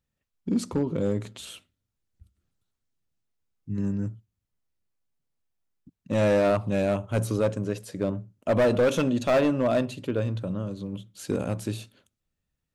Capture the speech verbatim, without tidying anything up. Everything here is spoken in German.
Ist korrekt. Nee, nee. Ja, ja, ja, ja, halt so seit den Sechzigern. Aber in Deutschland und Italien nur einen Titel dahinter, ne? Also es hat sich